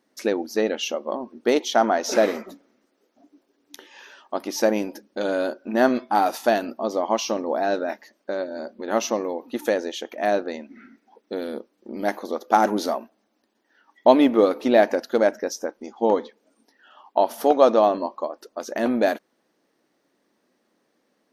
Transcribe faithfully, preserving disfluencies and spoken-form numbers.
Szleuk Zéra Sava, Bét Sámály szerint, aki szerint ö, nem áll fenn az a hasonló elvek, ö, vagy hasonló kifejezések elvén ö, meghozott párhuzam, amiből ki lehetett következtetni, hogy a fogadalmakat az ember